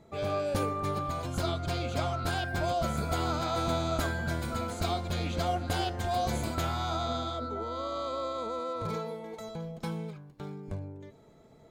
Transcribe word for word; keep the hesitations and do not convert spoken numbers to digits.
Co když ho nepoznám, co když ho nepoznám.